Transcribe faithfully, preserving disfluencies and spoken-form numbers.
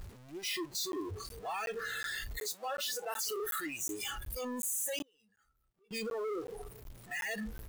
You should too. Why? Because March is about to get crazy. Insane. Maybe even a little mad.